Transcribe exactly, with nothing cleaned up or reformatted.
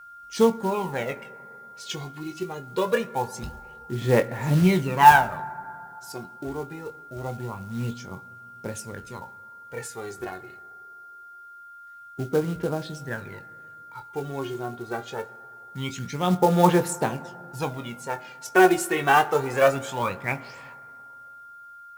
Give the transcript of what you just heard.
Čokoľvek, z čoho budete mať dobrý pocit, že hneď ráno som urobil, urobila niečo pre svoje telo, pre svoje zdravie. Upevní to vaše zdravie a pomôže vám to začať niečím, čo vám pomôže vstať, zobudiť sa, spraviť z tej mátohy zrazu človeka